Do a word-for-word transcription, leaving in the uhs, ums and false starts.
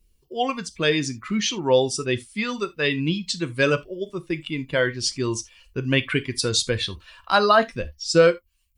all of its players in crucial roles, so they feel that they need to develop all the thinking and character skills that make cricket so special. I like that. So